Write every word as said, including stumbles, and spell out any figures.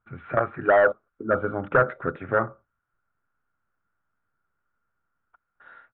C'est ça, c'est la, la saison quatre, quoi, tu vois.